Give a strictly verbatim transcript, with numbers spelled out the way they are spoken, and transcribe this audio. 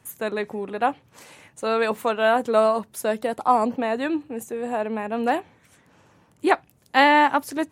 eller kolera. Så vi oppfordrer deg til å oppsøke et annet medium hvis du vil høre mer om det. Ja, eh, absolutt.